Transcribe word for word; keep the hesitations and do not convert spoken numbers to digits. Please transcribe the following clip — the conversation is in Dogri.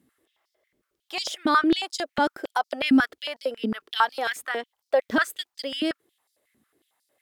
किश मामलें च पक्ख अपने मतभेदें गी नपटाने आस्तै तटस्थ त्रिये